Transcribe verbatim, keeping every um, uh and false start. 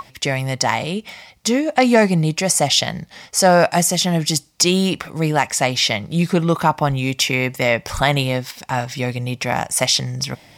during the day, do a yoga nidra session. So a session of just deep relaxation. You could look up on YouTube. There are plenty of, of yoga nidra sessions.